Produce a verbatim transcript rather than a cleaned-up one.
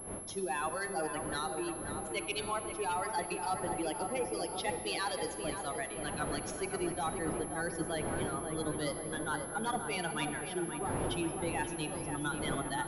two hours, I would like not be sick anymore for two hours. I'd be up and be like, okay, so like check me out of this place already. Like I'm like sick of these doctors. The nurse is like, you know, a little bit. I'm not. I'm not a fan of my nurse. She's big ass needles. I'm not down with that.